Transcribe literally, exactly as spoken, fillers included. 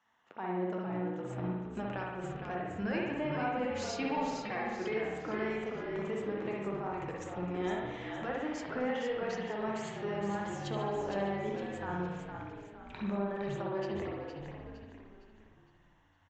Fajne to, fajne to są. Naprawdę super. No i tutaj mamy siłówkę, który jest z kolei taki powiedzmy pręgowaty w sumie. Bardzo mi się kojarzy właśnie ta maść z maścią e, liczicami, bo one też są właśnie takie